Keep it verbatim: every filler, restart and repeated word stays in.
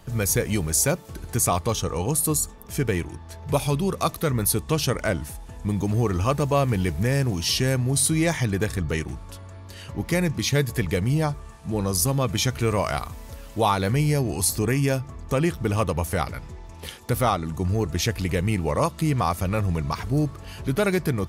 مساء يوم السبت تسعة عشر أغسطس في بيروت بحضور أكثر من ستة عشر ألف من جمهور الهضبة من لبنان والشام والسياح اللي داخل بيروت، وكانت بشهادة الجميع منظمة بشكل رائع وعالمية وأسطورية تليق بالهضبة فعلا. تفاعل الجمهور بشكل جميل وراقي مع فنانهم المحبوب لدرجة أنه